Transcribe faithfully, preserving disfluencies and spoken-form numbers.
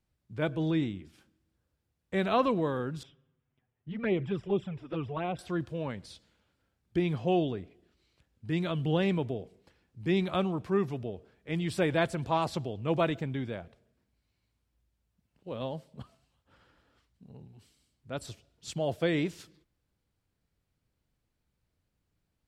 that believe. In other words, you may have just listened to those last three points. Being holy, being unblameable, being unreprovable, and you say, that's impossible. Nobody can do that. Well, that's small faith.